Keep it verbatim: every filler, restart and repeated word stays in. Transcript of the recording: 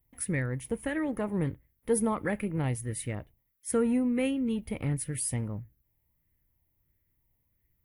marriage, the federal government does not recognize this yet, so you may need to answer single.